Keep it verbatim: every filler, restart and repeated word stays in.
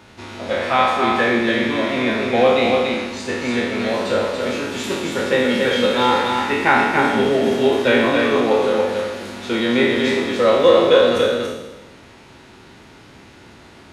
about halfway down the beginning of the body, sticking out in the water. So you're just looking for tiny fish like that. They can't go the whole float down under the water. So you're maybe just looking for a little bit of